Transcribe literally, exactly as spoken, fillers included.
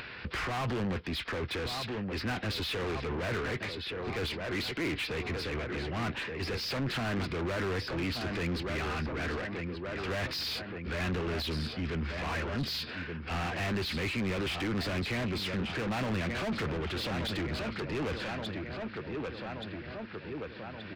The problem with these protests is not necessarily the rhetoric, because free speech, they can say what they want, is that sometimes the rhetoric leads to things beyond rhetoric, threats, vandalism, even violence, uh, and it's making the other students on campus feel not only uncomfortable, which is something students have to deal with,